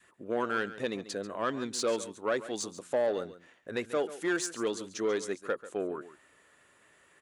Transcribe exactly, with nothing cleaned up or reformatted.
Warner and Pennington armed themselves with rifles of the fallen, and they felt fierce thrills of joy as they crept forward.